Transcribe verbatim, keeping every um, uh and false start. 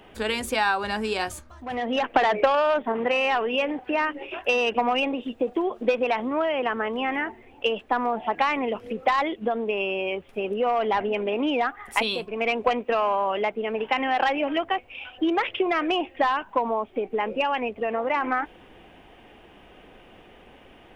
Florencia, buenos días. Buenos días para todos, Andrea, audiencia. Eh, como bien dijiste tú, desde las nueve de la mañana eh, estamos acá en el hospital donde se dio la bienvenida sí. a este primer encuentro latinoamericano de radios locas. Y más que una mesa, como se planteaba en el cronograma,